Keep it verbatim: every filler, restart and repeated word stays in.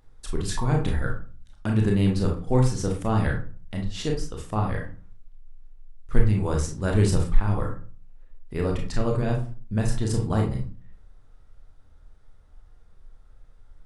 were described to her under the names of Horses of Fire and Ships of Fire. Printing was letters of power, the electric telegraph, messages of lightning,